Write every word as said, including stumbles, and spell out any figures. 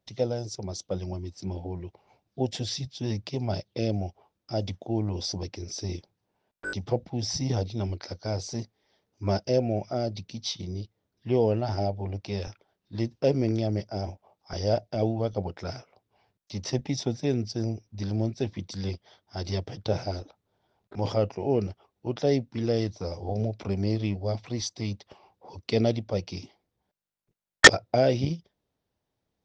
Tikalanse Masepaleng wa Metsimaholo o tshositswe ke maemo a dikolo sebakeng seo. Diphaposi ha di na motlakase, maemo a dikitjhene le ona ha a bolokeha, le e meng ya meaho ha ya auwa ka botlalo. Ditshepiso tse entsweng dilemong tse fetileng ha di a phethahala. Mokgatlo ona o tla ipilaetsa ho Mopremeri wa Free State ho kena dipakeng. Baahi